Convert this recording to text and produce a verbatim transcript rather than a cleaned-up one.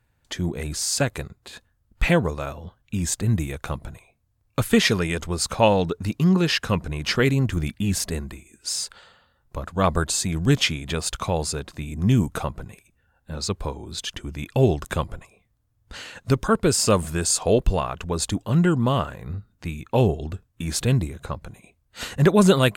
to a second, parallel East India Company. Officially, it was called the English Company Trading to the East Indies, but Robert C. Ritchie just calls it the New Company, as opposed to the Old Company. The purpose of this whole plot was to undermine the old East India Company. And it wasn't like